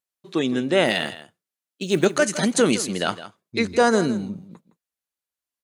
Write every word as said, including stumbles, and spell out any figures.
것도 있는데 이게 몇 가지 단점이 있습니다. 일단은